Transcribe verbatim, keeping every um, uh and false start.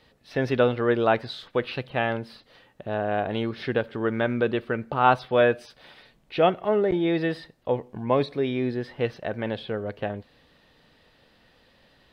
since he doesn't really like to switch accounts uh, and he should have to remember different passwords, John only uses or mostly uses his administrator account.